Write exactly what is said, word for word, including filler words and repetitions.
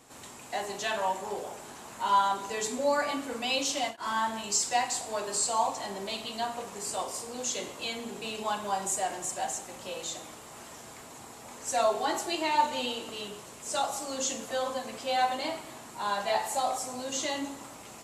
as a general rule. Um, there's more information on the specs for the salt and the making up of the salt solution in the B one seventeen specification. So once we have the, the salt solution filled in the cabinet, uh, that salt solution